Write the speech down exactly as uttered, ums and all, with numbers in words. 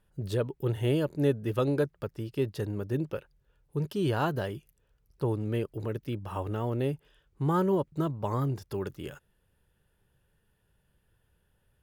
जब उन्हें अपने दिवंगत पति के जन्मदिन पर उनकी याद आई तो उनमें उमड़ती भावनाओं ने मानो अपना बांध तोड़ दिया।